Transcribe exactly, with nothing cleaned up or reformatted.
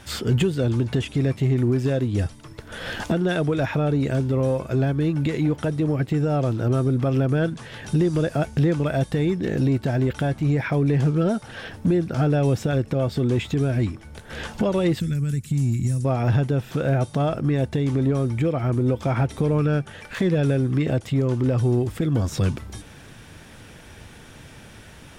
جزءا من تشكيلته الوزارية. النائب الأحراري أندرو لامينغ يقدم اعتذارا أمام البرلمان لامرأتين لتعليقاته حولهما من على وسائل التواصل الاجتماعي. والرئيس الأمريكي يضع هدف إعطاء مئتين مليون جرعة من لقاحات كورونا خلال المئة يوم له في المنصب.